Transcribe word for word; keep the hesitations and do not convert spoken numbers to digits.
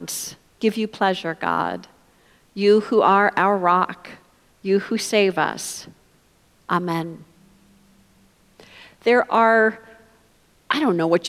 give you pleasure, God. You who are our rock, you who save us. Amen. There are, I don't know what